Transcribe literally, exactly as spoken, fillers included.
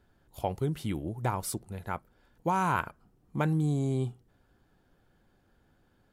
ของพื้นผิวดาวศุกร์นะครับว่ามันมี